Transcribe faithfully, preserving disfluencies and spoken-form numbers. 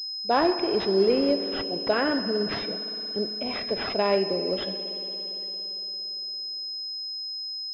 Bijke is een leaf, spontaan hûnsje, een echte vrijdoaze.